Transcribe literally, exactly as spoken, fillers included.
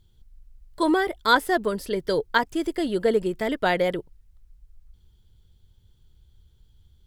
కుమార్ ఆశా భోంస్లేతో అత్యధిక యుగళగీతాలు పాడారు.